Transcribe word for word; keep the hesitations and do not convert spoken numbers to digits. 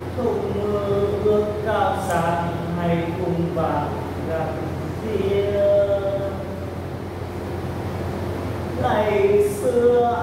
Cùng mơ ước cao sang hay cùng vàng gặp kia ngày xưa.